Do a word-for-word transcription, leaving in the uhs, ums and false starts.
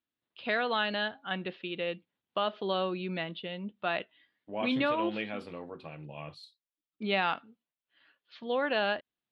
Carolina undefeated. Buffalo you mentioned, but Washington we know only has an overtime loss. Yeah. Florida